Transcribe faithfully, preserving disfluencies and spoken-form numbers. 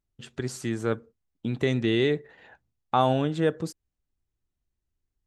A gente precisa entender aonde é possível